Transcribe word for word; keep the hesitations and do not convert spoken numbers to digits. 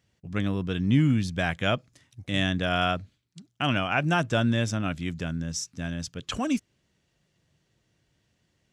We'll bring a little bit of news back up. And uh, I don't know. I've not done this. I don't know if you've done this, Dennis, but twenty